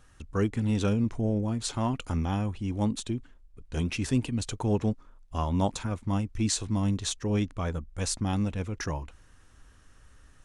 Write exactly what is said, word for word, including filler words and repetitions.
He's broken his own poor wife's heart, and now he wants to. But don't you think it, Mister Caudle. I'll not have my peace of mind destroyed by the best man that ever trod."